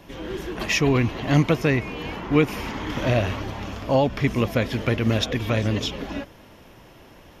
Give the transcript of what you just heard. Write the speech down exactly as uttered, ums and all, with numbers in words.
showing empathy with uh, all people affected by domestic violence.